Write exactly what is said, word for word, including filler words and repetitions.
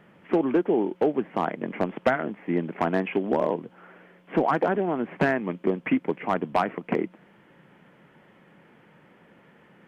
so little oversight and transparency in the financial world. So I, I don't understand when, when people try to bifurcate.